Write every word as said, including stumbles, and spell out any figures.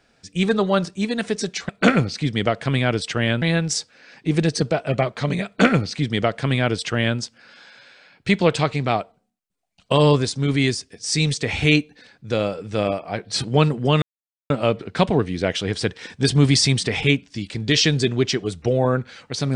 Even the ones, even if it's a, tra- excuse me, about coming out as trans, even if it's about, about coming out, excuse me, about coming out as trans, people are talking about, oh, this movie is, it seems to hate the, the, uh, one, one, uh, a couple reviews actually have said this movie seems to hate the conditions in which it was born or something